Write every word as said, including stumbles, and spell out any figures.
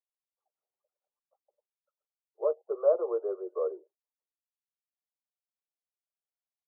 What's the matter with everybody?